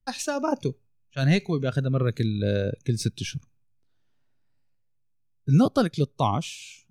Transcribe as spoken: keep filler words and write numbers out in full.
حساباته، عشان هيك هو بياخدها مرة كل كل ست شهور. النقطة الثلاثة عشر